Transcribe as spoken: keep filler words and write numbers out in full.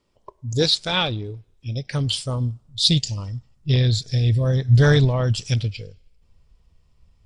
this value, and it comes from C time, is a very, very large integer.